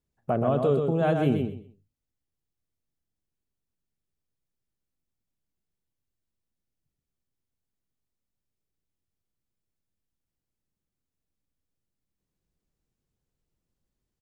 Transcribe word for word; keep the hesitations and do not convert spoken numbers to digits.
Bà nói tôi không ra gì.